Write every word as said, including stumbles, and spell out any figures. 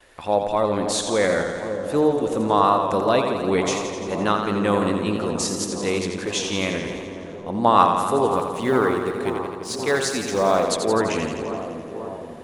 Hall Parliament Square, filled with a mob the like of which had not been known in England since the days of Christianity, a mob full of a fury that could scarcely draw its origin